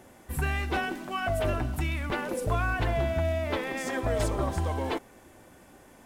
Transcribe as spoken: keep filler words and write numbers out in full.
Say that once the tear has fallen. Serious or